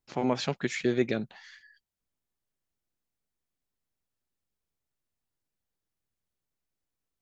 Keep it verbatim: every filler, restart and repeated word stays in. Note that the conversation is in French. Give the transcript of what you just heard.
information que tu es vegan.